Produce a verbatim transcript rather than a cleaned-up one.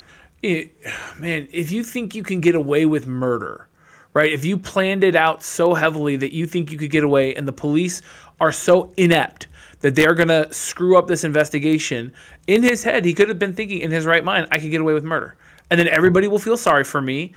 It, man, if you think you can get away with murder, right? If you planned it out so heavily that you think you could get away, and the police are so inept that they're going to screw up this investigation, in his head, he could have been thinking in his right mind, I could get away with murder. And then everybody will feel sorry for me.